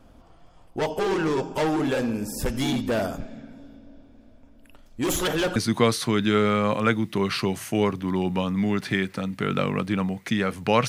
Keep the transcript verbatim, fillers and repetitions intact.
Nézzük azt, hogy a legutolsó fordulóban múlt héten például a Dinamo Kijev Barcelona